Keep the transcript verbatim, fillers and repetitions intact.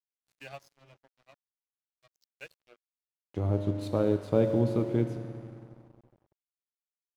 Wie hast du davon gehabt? Echt? Ja, halt so zwei, zwei große Pilze.